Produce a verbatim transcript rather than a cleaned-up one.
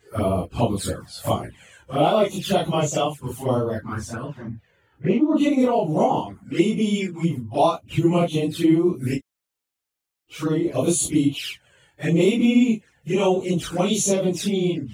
uh, public service. Fine. But I like to check myself before I wreck myself. And maybe we're getting it all wrong. Maybe we've bought too much into the tree of a speech. And maybe, you know, in twenty seventeen,